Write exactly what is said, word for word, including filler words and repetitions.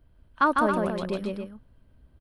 I'll tell you what to do.